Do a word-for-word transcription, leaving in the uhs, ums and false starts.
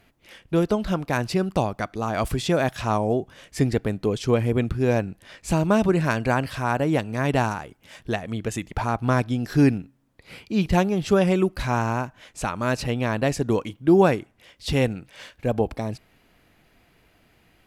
โดยต้องทำการเชื่อมต่อกับ ไลน์ Official Account ซึ่งจะเป็นตัวช่วยให้เพื่อนๆสามารถบริหารร้านค้าได้อย่างง่ายดายและมีประสิทธิภาพมากยิ่งขึ้นอีกทั้งยังช่วยให้ลูกค้าสามารถใช้งานได้สะดวกอีกด้วยเช่นระบบการ